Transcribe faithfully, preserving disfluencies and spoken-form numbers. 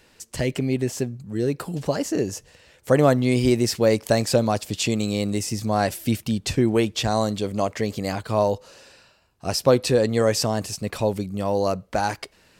It's taken me to some really cool places. For anyone new here this week, thanks so much for tuning in. This is my fifty-two week challenge of not drinking alcohol. I spoke to a neuroscientist, Nicole Vignola, back